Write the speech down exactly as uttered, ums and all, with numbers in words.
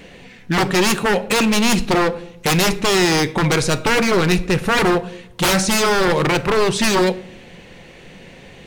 lo que dijo el ministro en este conversatorio, en este foro que ha sido reproducido